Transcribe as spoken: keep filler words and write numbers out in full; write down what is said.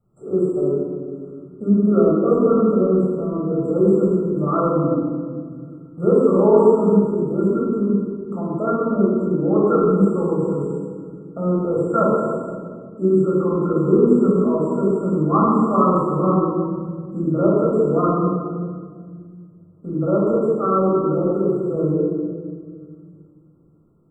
इस तरह इनके अंतर्गत प्रवेश जैसे की बाढ़ this erosion is basically contaminating water resources, and as such is the contribution of section one five one in brackets one in brackets five brackets seven